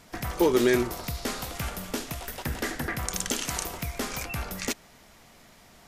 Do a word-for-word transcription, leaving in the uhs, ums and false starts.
Pull them in.